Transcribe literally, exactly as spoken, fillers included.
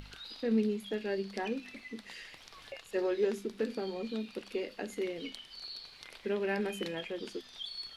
feminista radical. Se volvió súper famosa porque hace programas en las redes sociales